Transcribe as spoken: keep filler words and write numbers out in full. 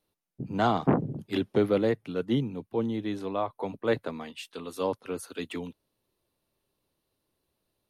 Na, il pövelet ladin nu po gnir isolà completamaing da las otras regiuns.